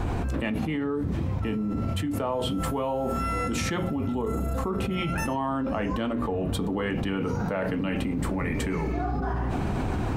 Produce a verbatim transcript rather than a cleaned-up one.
And here in two thousand twelve, the ship would look pretty darn identical to the way it did back in nineteen twenty-two.